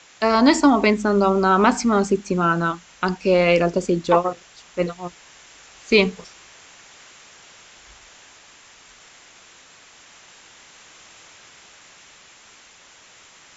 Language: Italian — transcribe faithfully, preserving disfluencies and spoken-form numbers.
Eh, noi stiamo pensando a una massima una settimana, anche in realtà sei giorni, cinque notti. Sì,